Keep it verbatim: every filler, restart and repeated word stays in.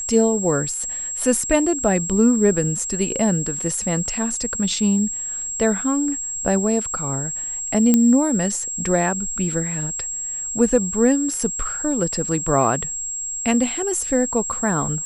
Still worse, suspended by blue ribbons to the end of this fantastic machine, there hung, by way of car, an enormous drab beaver hat, with a brim superlatively broad, and a hemispherical crown